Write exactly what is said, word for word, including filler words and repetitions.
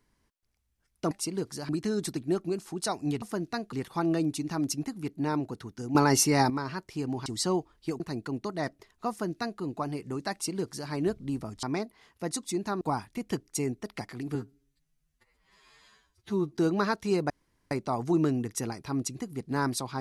Tổng chiến lược giữa Bí thư Chủ tịch nước Nguyễn Phú Trọng nhiệt phần tăng liệt hoan nghênh chuyến thăm chính thức Việt Nam của Thủ tướng Malaysia Mahathir Mohamad chiều sâu hiệu thành công tốt đẹp, góp phần tăng cường quan hệ đối tác chiến lược giữa hai nước đi vào trăm mét và chúc chuyến thăm quả thiết thực trên tất cả các lĩnh vực. Thủ tướng Mahathir bày tỏ vui mừng được trở lại thăm chính thức Việt Nam sau hai